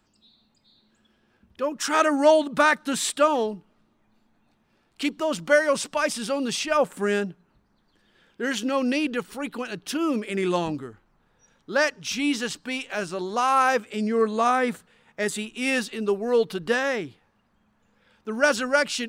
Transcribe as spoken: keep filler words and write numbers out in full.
Don't try to roll back the stone. Keep those burial spices on the shelf, friend. There's no need to frequent a tomb any longer. Let Jesus be as alive in your life as he is in the world today. The resurrection